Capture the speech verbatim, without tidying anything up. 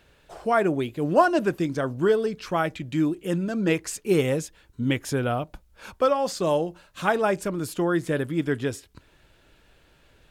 quite a week. And one of the things I really try to do in the mix is mix it up, but also highlight some of the stories that have either just